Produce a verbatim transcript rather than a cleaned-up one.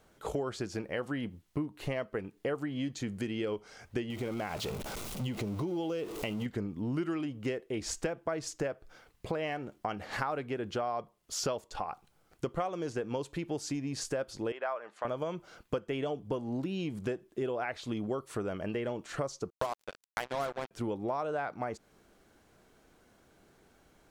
courses and every boot camp and every YouTube video that you can imagine. You can Google it and you can literally get a step-by-step plan on how to get a job self-taught. The problem is that most people see these steps laid out in front of them, but they don't believe that it'll actually work for them, and they don't trust the process. I know I went through a lot of that myself.